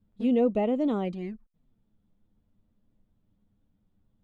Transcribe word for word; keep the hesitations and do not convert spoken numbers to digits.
You know better than I do.